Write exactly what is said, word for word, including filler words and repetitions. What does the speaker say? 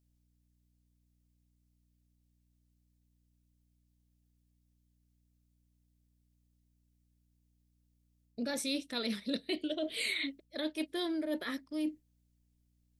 Enggak sih, kalau yang Milo Milo. Rock itu menurut aku